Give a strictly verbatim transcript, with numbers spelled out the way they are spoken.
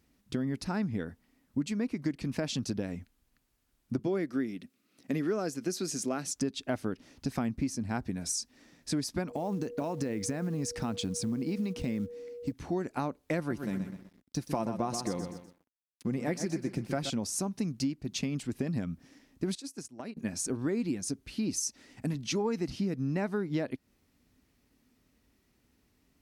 During your time here, would you make a good confession today?" The boy agreed, and he realized that this was his last-ditch effort to find peace and happiness. So he spent all day, all day examining his conscience, and when evening came, he poured out everything, everything to Father, Father Bosco. Bosco. When he exited the confessional, something deep had changed within him. There was just this lightness, a radiance, a peace, and a joy that he had never yet experienced.